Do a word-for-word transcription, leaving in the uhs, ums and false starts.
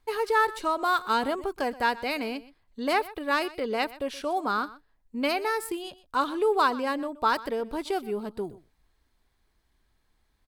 બે હજાર છમાં આરંભ કરતા તેણે લેફ્ટ રાઈટ લેફ્ટ શોમાં નૈના સિંહ આહલુવાલિયાનું પાત્ર ભજવ્યું હતું.